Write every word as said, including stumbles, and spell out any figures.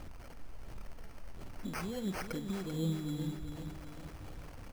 Девочка беременна.